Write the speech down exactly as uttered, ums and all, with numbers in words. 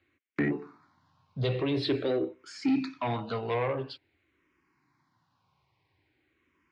The principal seat of the lord